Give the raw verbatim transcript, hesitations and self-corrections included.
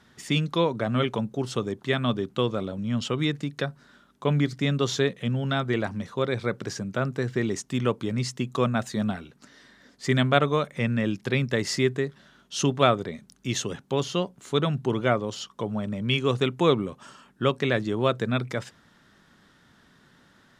cinco. Ganó el concurso de piano de toda la Unión Soviética, convirtiéndose en una de las mejores representantes del estilo pianístico nacional. Sin embargo, en el treinta y siete, su padre y su esposo fueron purgados como enemigos del pueblo, lo que la llevó a tener que hacer